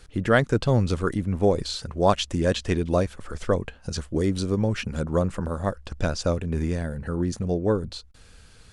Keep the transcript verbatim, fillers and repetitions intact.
He drank the tones of her even voice and watched the agitated life of her throat as if waves of emotion had run from her heart to pass out into the air in her reasonable words.